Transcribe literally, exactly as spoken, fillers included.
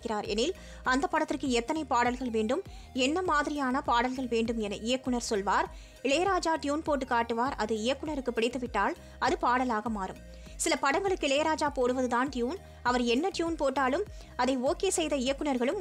எனில் அந்த படத்திற்கு எத்தனை பாடல்கள் வேண்டும், என்ன மாதிரியான பாடல்கள் வேண்டும் என இயக்குனர் சொல்வார். இளையராஜா டியூன் போட்டு காட்டுவார். அது இயக்குனருக்கு பிடித்துவிட்டால் அது பாடலாக மாறும். சில படங்களுக்கு இளையராஜா போடுவதுதான் டியூன். அவர் என்ன டியூன் போட்டாலும் அதை ஓகே செய்த இயக்குனர்களும்